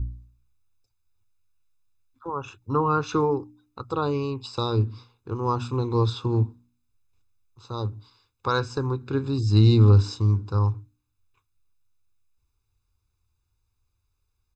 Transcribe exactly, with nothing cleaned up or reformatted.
Não acho, não acho atraente, sabe? Eu não acho um negócio, sabe? Parece ser muito previsível, assim, então.